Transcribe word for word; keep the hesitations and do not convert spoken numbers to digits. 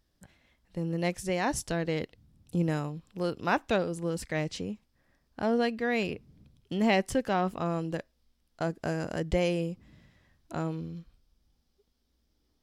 Then the next day I started, you know, my throat was a little scratchy. I was like, great. And had took off um the a, a, a day um